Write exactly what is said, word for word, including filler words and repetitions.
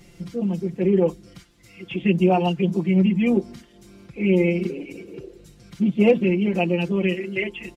insomma in questo periodo ci sentivamo anche un pochino di più e mi chiese, io da allenatore Lecce